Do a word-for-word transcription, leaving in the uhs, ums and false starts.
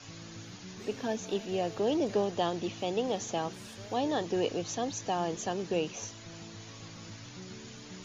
Because if you are going to go down defending yourself, why not do it with some style and some grace?